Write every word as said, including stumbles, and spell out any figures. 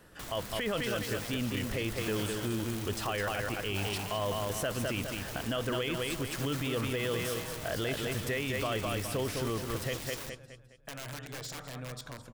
of three hundred fifteen being paid to those who retire at the age of seventy. Uh, now the rates, which will be unveiled uh, later today by the Social Protection. And I heard you guys talking, I know it's confidential.